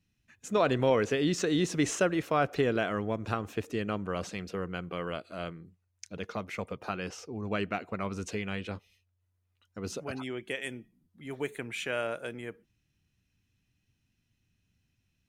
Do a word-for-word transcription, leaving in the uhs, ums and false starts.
It's not anymore, is it? It used to, it used to be seventy-five p a letter and one pound fifty a number, I seem to remember, at, um, at a club shop at Palace, all the way back when I was a teenager. It was when you were getting your Wickham shirt and your